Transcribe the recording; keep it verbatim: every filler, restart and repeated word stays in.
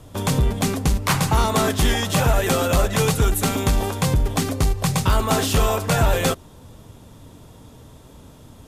I'ma jíjà ayọ̀ lọ́dún tuntun. I'ma ṣọpẹ́ ayọ̀.